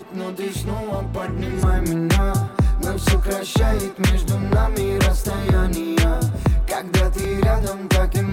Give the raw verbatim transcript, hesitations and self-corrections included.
Но ты снова поднимай меня. Нам сокращает между нами расстояние. Когда ты рядом, так и